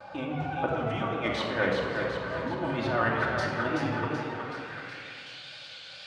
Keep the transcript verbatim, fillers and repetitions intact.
But the viewing experience, movies are increasingly